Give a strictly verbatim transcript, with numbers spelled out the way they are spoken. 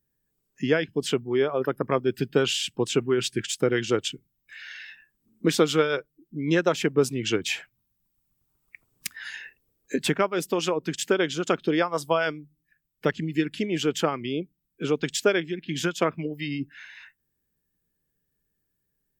Ja ich potrzebuję, ale tak naprawdę ty też potrzebujesz tych czterech rzeczy. Myślę, że nie da się bez nich żyć. Ciekawe jest to, że o tych czterech rzeczach, które ja nazwałem takimi wielkimi rzeczami, że o tych czterech wielkich rzeczach mówi